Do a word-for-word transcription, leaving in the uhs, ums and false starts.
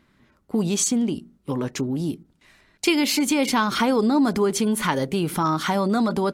顾仪心里有了主意。这个世界上还有那么多精彩的地方，还有那么多